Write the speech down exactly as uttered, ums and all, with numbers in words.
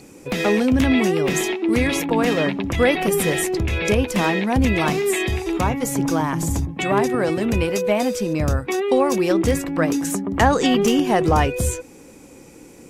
aluminum wheels, rear spoiler, brake assist, daytime running lights, privacy glass, driver illuminated vanity mirror, four-wheel disc brakes, L E D headlights.